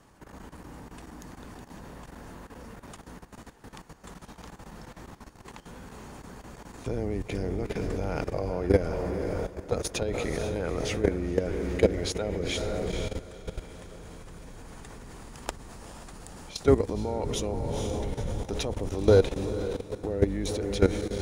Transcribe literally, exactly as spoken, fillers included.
There we go, look at that. Oh yeah, oh, yeah. That's taking it out, that's really uh, getting established. Still got the marks on the top of the lid where I used it to